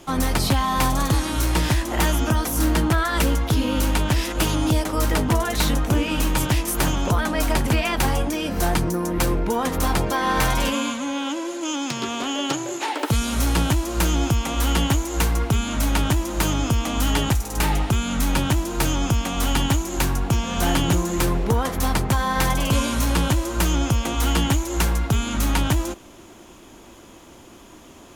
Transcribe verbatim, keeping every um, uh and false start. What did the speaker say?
Начало разбросаны маяки, и некуда больше плыть. С тобой мы как две войны в одну любовь попали. В одну любовь попали.